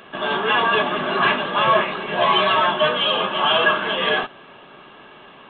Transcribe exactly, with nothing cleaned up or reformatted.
The real difference is in the power.